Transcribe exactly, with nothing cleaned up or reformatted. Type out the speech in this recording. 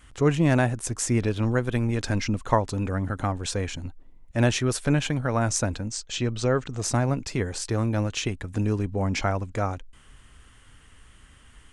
Georgiana had succeeded in riveting the attention of Carlton during her conversation, and as she was finishing her last sentence, she observed the silent tear stealing down the cheek of the newly born child of God.